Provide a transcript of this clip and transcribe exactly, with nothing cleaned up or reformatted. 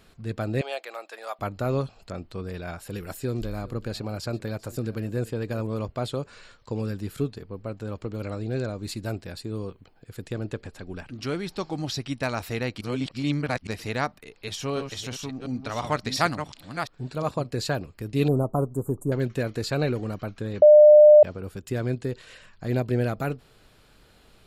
de pandemia, que no han tenido apartados, tanto de la celebración de la propia Semana Santa y la estación de penitencia de cada uno de los pasos, como del disfrute por parte de los propios granadinos y de los visitantes. Ha sido efectivamente espectacular. Yo he visto cómo se quita la cera y quitó el glimbra de cera. Eso, eso es un, un trabajo artesano. Un trabajo artesano, que tiene una parte efectivamente artesana y luego una parte de... Pero efectivamente hay una primera parte